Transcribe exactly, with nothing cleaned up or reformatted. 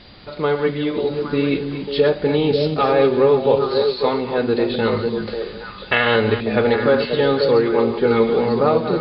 That's my review of the Japanese iRobot Sony Head Edition. And if you have any questions or you want to know more about it,